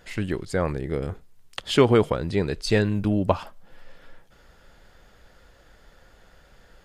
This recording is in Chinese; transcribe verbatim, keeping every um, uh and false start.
是有这样的一个社会环境的监督吧。